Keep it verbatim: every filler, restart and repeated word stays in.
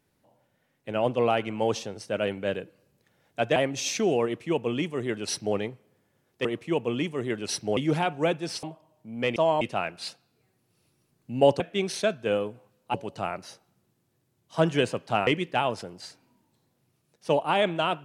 and underlying emotions that are embedded. Now, I am sure if you're a believer here this morning, that if you're a believer here this morning, you have read this psalm many times. Multiple. That being said, though, a couple times, hundreds of times, maybe thousands. So I am not